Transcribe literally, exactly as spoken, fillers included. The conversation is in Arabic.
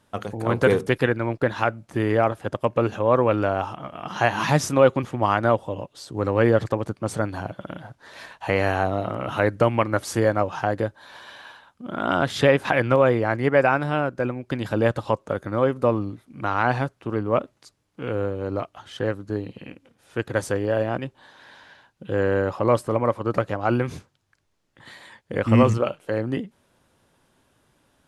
وانت اوكي. تفتكر ان ممكن حد يعرف يتقبل الحوار، ولا ح- حاسس ان هو يكون في معاناة وخلاص، ولو هي ارتبطت مثلا ه- هي هيتدمر نفسيا او حاجة؟ آه، شايف ح- ان هو يعني يبعد عنها، ده اللي ممكن يخليها تخطى، لكن هو يفضل معاها طول الوقت أه لا، شايف دي فكرة سيئة يعني. أه خلاص، طالما رفضتك يا معلم، أه خلاص امم. بقى، فاهمني؟